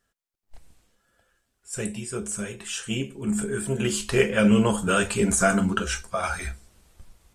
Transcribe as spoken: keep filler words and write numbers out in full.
Seit dieser Zeit schrieb und veröffentlichte er nur noch Werke in seiner Muttersprache.